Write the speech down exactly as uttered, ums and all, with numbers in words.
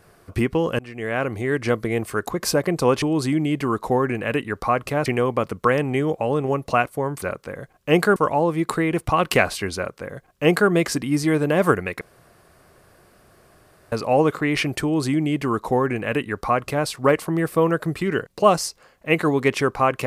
People, Engineer Adam here, jumping in for a quick second to let you know tools you need to record and edit your podcast. You know about the brand new all-in-one platform out there. Anchor for all of you creative podcasters out there. Anchor makes it easier than ever to make a has all the creation tools you need to record and edit your podcast right from your phone or computer. Plus, Anchor will get your podcast